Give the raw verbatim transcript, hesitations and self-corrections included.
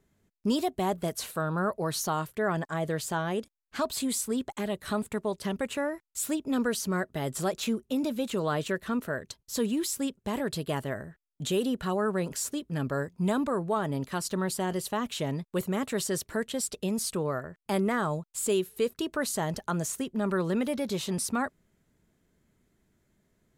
Need a bed that's firmer or softer on either side? Helps you sleep at a comfortable temperature? Sleep Number Smart Beds let you individualize your comfort, so you sleep better together. J D Power ranks Sleep Number number one in customer satisfaction with mattresses purchased in-store. And now, save fifty percent on the Sleep Number Limited Edition Smart